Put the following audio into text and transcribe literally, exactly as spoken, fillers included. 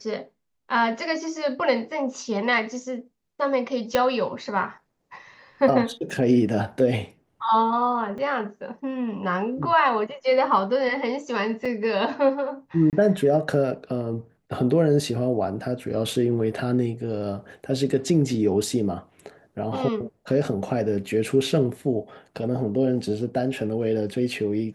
是啊，这个就是不能挣钱呐、就是上面可以交友是吧？哦，是可以的，对。哦，这样子，嗯，难怪我就觉得好多人很喜欢这个。嗯，但主要可呃，很多人喜欢玩它，主要是因为它那个它是一个竞技游戏嘛，然后嗯，可以很快的决出胜负，可能很多人只是单纯的为了追求一